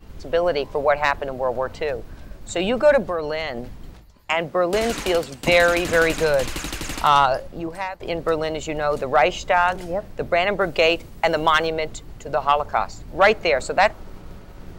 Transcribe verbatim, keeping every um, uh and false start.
responsibility for what happened in World War Two. So you go to Berlin, and Berlin feels very, very good. Uh, you have in Berlin, as you know, the Reichstag, yep. the Brandenburg Gate, and the monument to the Holocaust, right there. So that